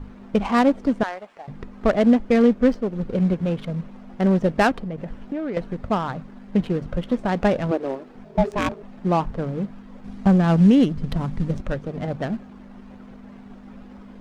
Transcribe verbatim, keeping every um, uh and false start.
It had its desired effect, for Edna fairly bristled with indignation, and was about to make a furious reply when she was pushed aside by Eleanor, who said loftily, "Allow me to talk to this person, Edna."